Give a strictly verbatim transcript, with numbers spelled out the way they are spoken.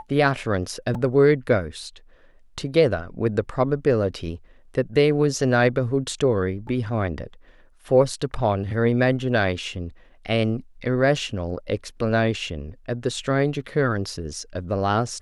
the utterance of the word ghost, together with the probability that there was a neighbourhood story behind it, forced upon her imagination an irrational explanation of the strange occurrences of the last